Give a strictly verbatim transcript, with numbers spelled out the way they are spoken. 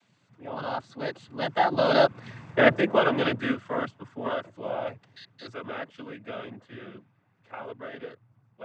the on-off switch, let that load up. And I think what I'm going to do first before I fly is I'm actually going to calibrate it.